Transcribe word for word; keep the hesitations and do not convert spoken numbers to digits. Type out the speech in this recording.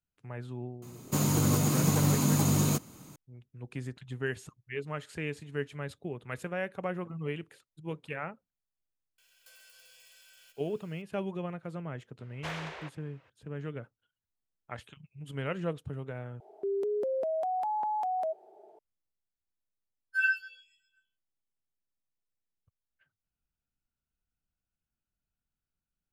Mas o, o San Andreas era bem divertido. No quesito diversão mesmo, acho que você ia se divertir mais com o outro. Mas você vai acabar jogando ele porque você vai desbloquear. Ou também você aluga lá na Casa Mágica também e você, você vai jogar. Acho que é um dos melhores jogos pra jogar.